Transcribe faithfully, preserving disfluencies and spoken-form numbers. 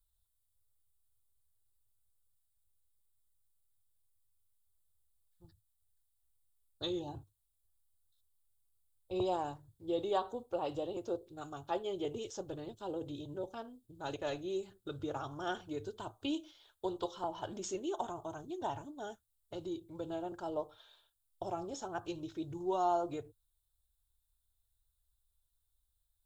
Iya. Iya, jadi aku pelajarin itu. Nah, makanya jadi sebenarnya kalau di Indo kan balik lagi lebih ramah gitu, tapi untuk hal-hal di sini orang-orangnya nggak ramah. Jadi beneran kalau orangnya sangat individual gitu.